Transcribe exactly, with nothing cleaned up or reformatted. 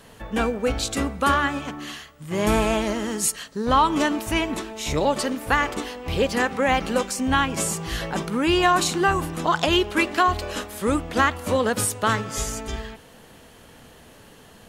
Know which to buy. There's long and thin, short and fat. Pita bread looks nice. A brioche loaf or apricot. Fruit plat full of spice.